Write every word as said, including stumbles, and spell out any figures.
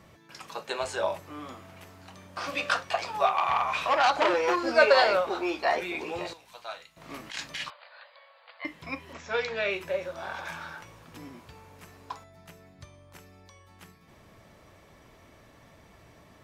買ってますよ。うん。首硬いわ。ほらこれ首硬いの。首痛い。首ものすごく硬い。うん。それが痛いわ。